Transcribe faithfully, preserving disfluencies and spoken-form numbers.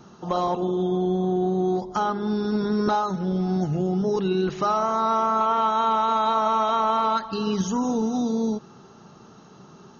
أنهم هم الفائزون